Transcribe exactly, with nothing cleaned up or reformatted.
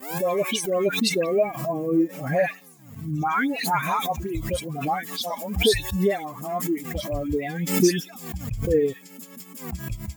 volder volder volder og, og have mange aha-oplevelser undervejs, og omsætte de her aha-oplevelser og læring til øh,